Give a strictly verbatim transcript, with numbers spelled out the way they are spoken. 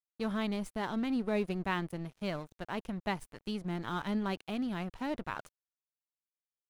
Your Highness, there are many roving bands in the hills, but I confess that these men are unlike any I have heard about."